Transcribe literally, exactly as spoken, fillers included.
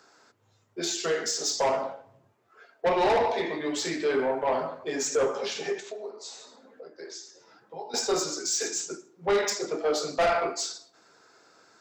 This straightens the spine. What a lot of people you'll see do online is they'll push the hip forwards, like this. But what this does is it sits the weight of the person backwards.